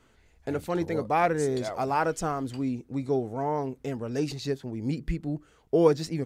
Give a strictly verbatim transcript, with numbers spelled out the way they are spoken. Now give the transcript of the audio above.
And the funny thing about it is a lot of times we we go wrong in relationships when we meet people or just even